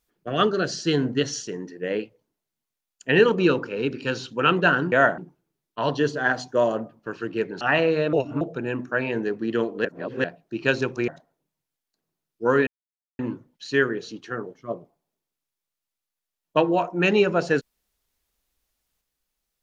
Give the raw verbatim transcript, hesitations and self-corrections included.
Well, I'm going to sin this sin today, and it'll be okay, because when I'm done, I'll just ask God for forgiveness. I am hoping and praying that we don't live like that, because if we are, we're in serious eternal trouble. But what many of us as